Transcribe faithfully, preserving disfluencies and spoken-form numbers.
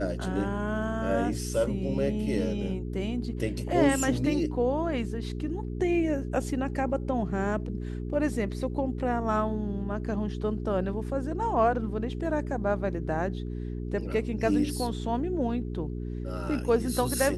né? Ah, Aí sabe como é que é, sim, né? entendi. Tem que É, mas tem consumir. coisas que não tem, a- assim, não acaba tão rápido. Por exemplo, se eu comprar lá um macarrão instantâneo, eu vou fazer na hora, não vou nem esperar acabar a validade. Até porque Ah, aqui em casa a gente isso. consome muito. Tem Ah, coisa então isso que deve sim.